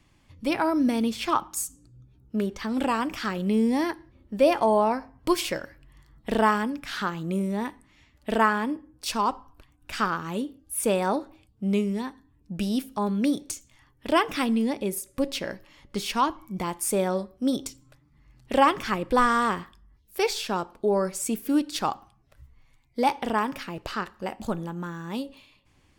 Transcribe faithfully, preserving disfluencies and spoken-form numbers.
There are many shops มีทั้งร้านขายเนื้อ There are butcher ร้านขายเนื้อร้าน shop ขาย sell เนื้อ beef or meat ร้านขายเนื้อ is butcher the shop that sell meat ร้านขายปลา fish shop or seafood shop และร้านขายผักและผลไม้